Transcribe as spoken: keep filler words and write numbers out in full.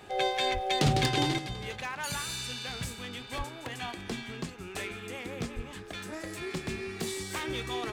You got a lot to learn when you're growing up, little lady. And you're gonna